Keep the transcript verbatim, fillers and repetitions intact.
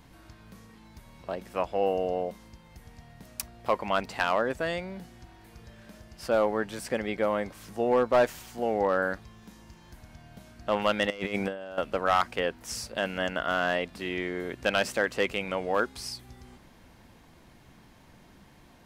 like the whole Pokemon Tower thing. So we're just going to be going floor by floor, eliminating the the rockets, and then I do then I start taking the warps.